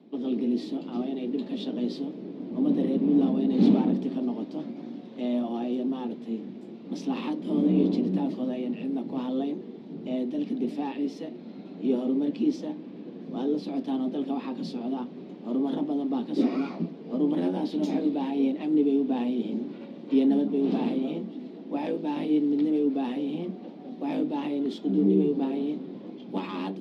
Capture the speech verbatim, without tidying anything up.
بقول جلسة عوين يدرك الشقيسة وما دري الله وين يسبارك تكنقطة وهي معرتي مصلحات هذا يشتريتك هذا ينحنا كوهالين ذلك الدفاع عيسى يهرم الكيسة وهلا سعتان ذلك وحاك السعودة هرم ربنا باك السعودة هرم هذا سنة بيوباهين أمن بيوباهين ينبت بيوباهين وعيوباهين من بيوباهين وعيوباهين اسكدوني بيوباهين وعاد